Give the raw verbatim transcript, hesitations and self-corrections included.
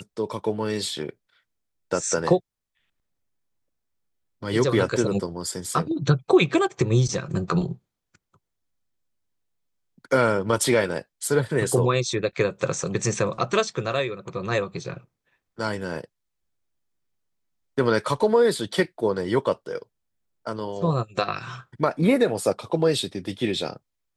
と過去問演習だったね。すご。まあよじゃあくやってなんかさ、もう、たと思う、先生も。あんま学校行かなくてもいいじゃん。なんかもうん、間違いない。それはう、ね、過去問そ演習だけだったらさ、別にさ、新しく習うようなことはないわけじゃん。う。ないない。でもね、過去問演習結構ね、良かったよ。あの、そうなんだ。まあ家でもさ、過去問演習ってできるじゃん。